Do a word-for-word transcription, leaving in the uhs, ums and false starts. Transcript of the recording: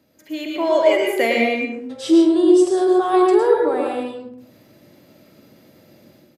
People insane. She needs to find her brain.